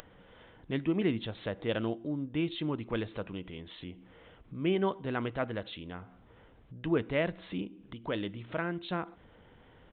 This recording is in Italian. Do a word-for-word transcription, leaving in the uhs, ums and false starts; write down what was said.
Nel duemiladiciassette erano un decimo di quelle statunitensi, meno della metà della Cina, due terzi di quelle di Francia